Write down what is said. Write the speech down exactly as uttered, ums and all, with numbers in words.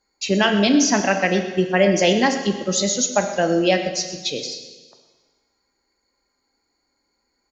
Addicionalment, s'han requerit diferents eines i processos per traduir aquests fitxers.